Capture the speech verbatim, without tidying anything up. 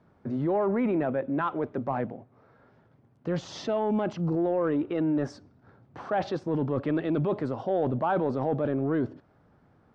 with your reading of it, not with the Bible. There's so much glory in this precious little book, in the, in the book as a whole, the Bible as a whole, but in Ruth.